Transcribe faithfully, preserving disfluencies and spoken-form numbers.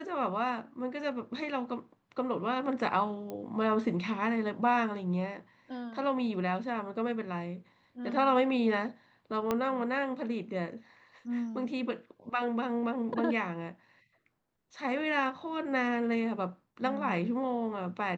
ก็จะแบบว่า มันก็จะแบบให้เรากำ กำหนดว่ามันจะเอา มาเอาสินค้าอะไร ร บ้าง อะไรอย่างเงี้ย ถ้าเออ รามีอยู่แล้ว ใช่เปล่า มันก็ไม่เป็นไร แต่ถ้าเราอืม ไม่มีนะ เรามานั่ง มานั่งผลิตเนี่ย อืบางทีม แบบ บาง บาง บาง บางอย่างอะ ใช้เวลาโคตรนานเลยอะ แบบตั้งหลายชั่วโมงอะ แปด